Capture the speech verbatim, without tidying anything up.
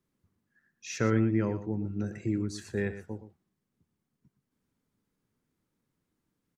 showing the old woman that he was fearful.